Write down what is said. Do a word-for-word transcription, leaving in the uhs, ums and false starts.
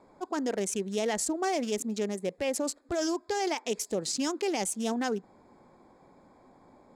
cuando recibía la suma de diez millones de pesos, producto de la extorsión que le hacía una